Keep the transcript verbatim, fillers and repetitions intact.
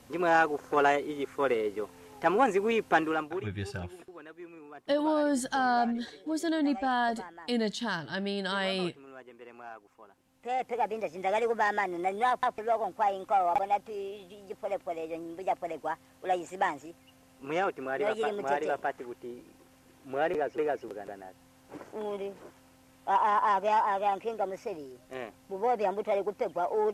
With yourself. It was um wasn't only bad in a chat. I mean, I